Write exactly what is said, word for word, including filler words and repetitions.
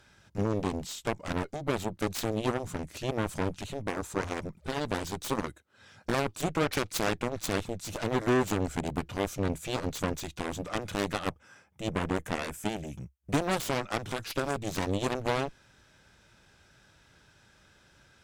nun den Stopp einer Übersubventionierung von klimafreundlichen Bauvorhaben teilweise zurück. Laut Süddeutscher Zeitung zeichnet sich eine Lösung für die betroffenen vierundzwanzigtausend Anträge ab, die bei der KfW liegen. Demnach sollen Antragsteller, die sanieren wollen,